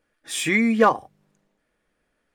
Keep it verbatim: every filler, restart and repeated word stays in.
需要